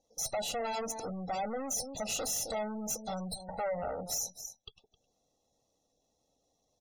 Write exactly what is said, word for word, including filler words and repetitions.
specialized in diamonds, precious stones, and corals.